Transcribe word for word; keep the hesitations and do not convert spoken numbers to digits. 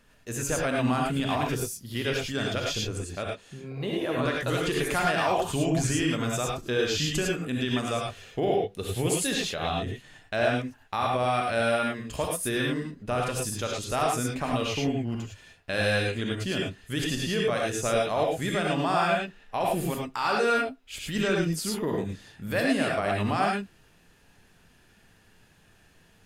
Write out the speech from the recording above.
Es ist ja bei einem normalen Turnier auch nicht, dass jeder Spieler einen Judge hinter sich hat. Nee, aber da wird, das kann man ja auch so gesehen, wenn man sagt, äh, cheaten, indem man sagt, oh, das wusste ich gar nicht. Ähm, aber ähm, trotzdem, dadurch, dass die Judges da sind, kann man das schon gut äh, reglementieren. Wichtig hierbei ist halt auch, wie bei normalen, Aufruf von alle Spieler, die zugucken. Wenn ihr bei normalen